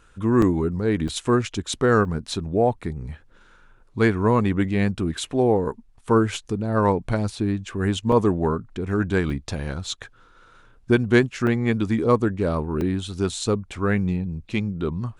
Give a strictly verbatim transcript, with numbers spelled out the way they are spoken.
grew and made his first experiments in walking. Later on he began to explore, first the narrow passage where his mother worked at her daily task, then venturing into the other galleries of this subterranean kingdom,